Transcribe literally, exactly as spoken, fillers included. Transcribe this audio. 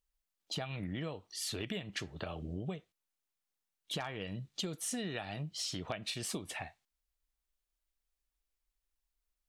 将鱼肉随便煮得无味，家人就自然喜欢吃素菜。